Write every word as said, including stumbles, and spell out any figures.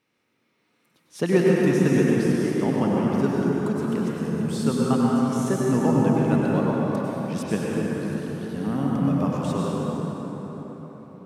Salut à toutes et salut à tous, c'est dans un nouvel épisode de Coticast. Nous sommes mardi sept novembre deux mille vingt-trois. J'espère que vous allez bien. Pour ma part, je sors